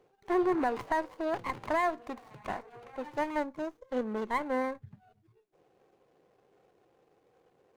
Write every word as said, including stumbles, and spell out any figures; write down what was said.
al embalsarse atrae turistas, especialmente en verano.